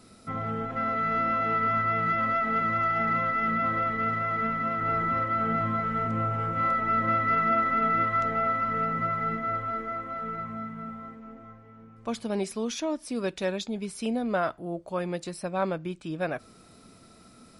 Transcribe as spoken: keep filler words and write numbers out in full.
Poštovani slušaoci, u večerašnjim visinama u kojima će sa vama biti Ivana